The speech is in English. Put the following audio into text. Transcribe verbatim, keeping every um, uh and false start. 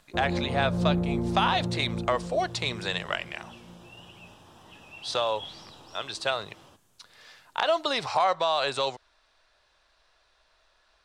actually have fucking five teams or four teams in it right now. So, I'm just telling you. I don't believe Harbaugh is over.